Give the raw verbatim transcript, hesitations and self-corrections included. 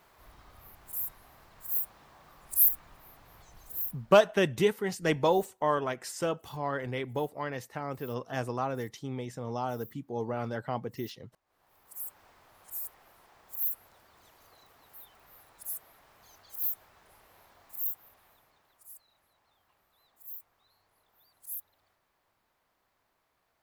But the difference, they both are like subpar, and they both aren't as talented as a lot of their teammates and a lot of the people around their competition.